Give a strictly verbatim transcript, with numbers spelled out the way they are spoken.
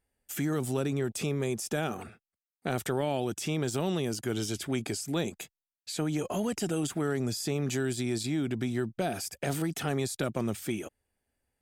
Fear of letting your teammates down. After all, a team is only as good as its weakest link, so you owe it to those wearing the same jersey as you to be your best every time you step on the field.